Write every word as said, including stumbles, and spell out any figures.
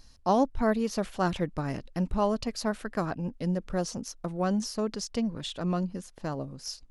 All parties are flattered by it, and politics are forgotten in the presence of one so distinguished among his fellows.